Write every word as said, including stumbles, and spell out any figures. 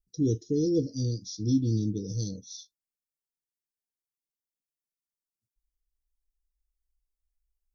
to a trail of ants leading into the house.